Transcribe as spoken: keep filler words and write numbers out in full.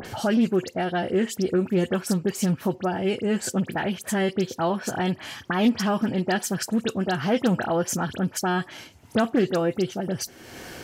Hollywood-Ära ist, die irgendwie ja doch so ein bisschen vorbei ist und gleichzeitig auch so ein Eintauchen in das, was gute Unterhaltung ausmacht. Und zwar doppeldeutig, weil das